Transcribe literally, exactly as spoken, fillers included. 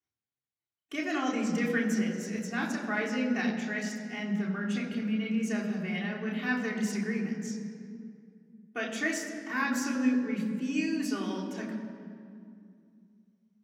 Given all these differences, it's not surprising that Trist and the merchant communities of Havana would have their disagreements. But Trist's absolute refusal to